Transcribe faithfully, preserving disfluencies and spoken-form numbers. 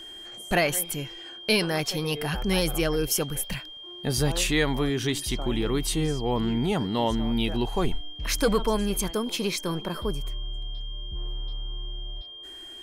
Прости. Иначе никак, но я сделаю все быстро. Зачем вы жестикулируете? Он нем, но он не глухой. Чтобы помнить о том, через что он проходит.